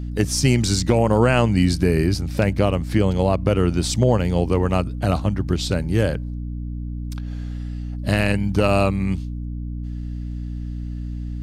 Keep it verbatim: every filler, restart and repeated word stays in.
it seems, is going around these days, and thank God I'm feeling a lot better this morning, although we're not at one hundred percent yet. And um,